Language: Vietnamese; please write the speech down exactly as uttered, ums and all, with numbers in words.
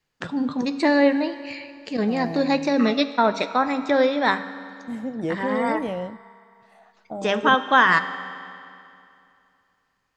Không không biết chơi luôn ấy. Kiểu như là tôi hay À, chơi mấy cái trò trẻ con hay chơi ấy bà. dễ thương quá À, nhỉ. Ờ, chém thì hoa quả.